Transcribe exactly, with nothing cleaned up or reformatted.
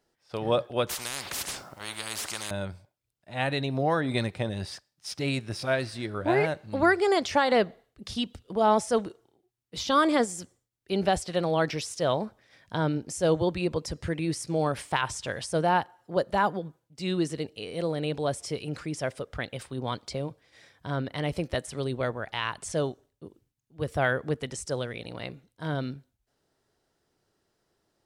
So what what's next? Are you guys gonna add any more? Are you gonna kind of stay the size you're we're, at? And... We're gonna try to keep. Well, so Sean has invested in a larger still, um, so we'll be able to produce more faster. So that what that will do is it it'll enable us to increase our footprint if we want to, um, and I think that's really where we're at. So with our with the distillery anyway. Um,